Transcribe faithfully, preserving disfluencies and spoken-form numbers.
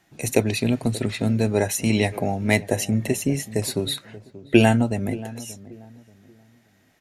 Estableció la construcción de Brasilia como meta-síntesis de sus "Plano de metas".